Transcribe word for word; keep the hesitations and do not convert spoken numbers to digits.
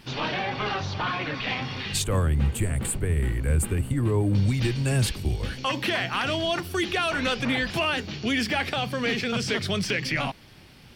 Whatever a spider can. Starring Jack Spade as the hero we didn't ask for. Okay, I don't want to freak out or nothing here, but we just got confirmation of the six one six, y'all.